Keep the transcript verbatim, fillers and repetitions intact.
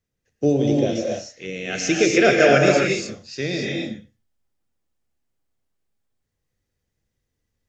públicas. Eh, así que creo que está buenísimo. Sí.